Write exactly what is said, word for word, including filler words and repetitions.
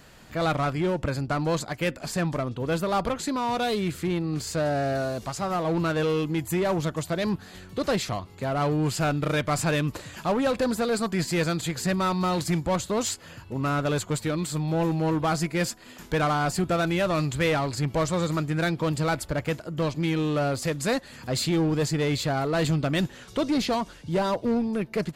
que a la ràdio presentant-vos aquest Sempre amb tu. Des de la pròxima hora i fins eh, passada la una del migdia us acostarem tot això que ara us en repassarem. Avui al temps de les notícies ens fixem amb els impostos, una de les qüestions molt molt bàsiques per a la ciutadania. Doncs bé, els impostos es mantindran congelats per aquest dos mil setze, així ho decideix l'Ajuntament. Tot i això, hi ha un capítol